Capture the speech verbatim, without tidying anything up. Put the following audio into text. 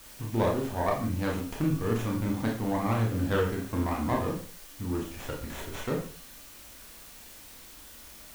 The blood is hot and he has a temper, something like the one I have inherited from my mother, who was Giuseppe's sister.